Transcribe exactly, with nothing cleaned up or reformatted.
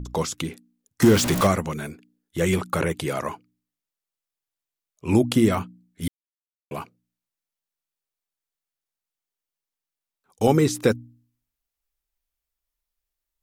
Koski, Kyösti Karvonen ja Ilkka Rekiaro. Lukija Jalla. Omistettu